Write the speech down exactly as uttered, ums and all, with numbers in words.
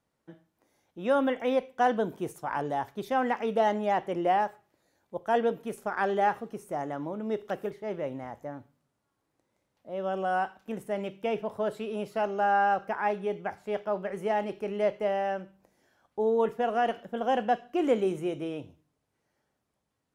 يوم العيد قلبهم كيصفى على الله كيشون لعيدانيات الله وقلبهم كيصفى على الله وكيستعلمون ويبقى كل شيء بيناتهم. اي والله كل سنة بكيف خوشي ان شاء الله وكعيد بحشيقة وبعزياني كلتهم وفي الغرب في الغربة كل اللي يزيدين